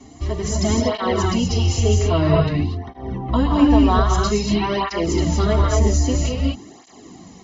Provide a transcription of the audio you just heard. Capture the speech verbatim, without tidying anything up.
For the standardized D T C code, only the last two characters define the specific